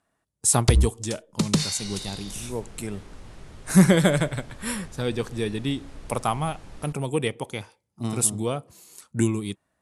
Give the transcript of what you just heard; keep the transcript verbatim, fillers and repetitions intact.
sampai Jogja komunitasnya gue cari. Gokil. Sampai Jogja. Jadi pertama kan rumah gue Depok ya. Mm-hmm. Terus gue dulu itu